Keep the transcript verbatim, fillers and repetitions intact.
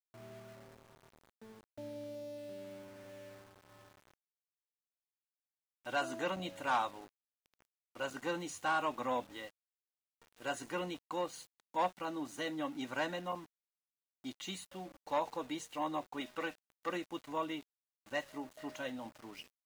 Razgrni travu, razgrni staro groblje, razgrni kost opranu zemljom i vremenom i čistu koliko bistro ono koji prvi, prvi put voli vetru slučajnom pruži.